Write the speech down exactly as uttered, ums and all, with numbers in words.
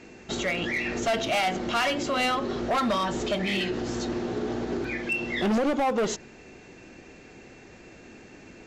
substrate, such as potting soil or moss, can be used. And what about the